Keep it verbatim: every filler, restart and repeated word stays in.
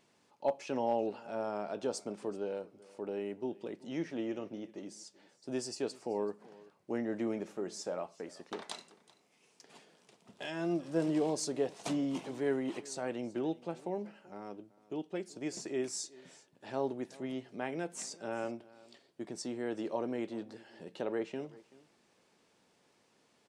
optional uh, adjustment for the for the bull plate. Usually you don't need these, so this is just for when you're doing the first setup, basically. And then you also get the very exciting build platform, uh, the build plate. So this is held with three magnets, and you can see here the automated calibration.